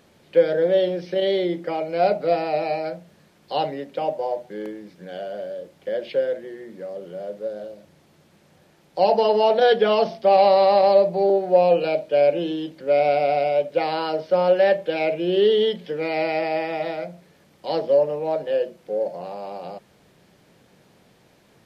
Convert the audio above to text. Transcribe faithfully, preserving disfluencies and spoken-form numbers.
törvényszék a neve, amit abba főznek, keserű a leve. Abba van egy asztal, búval leterítve, gyászal leterítve, azon van egy pohár.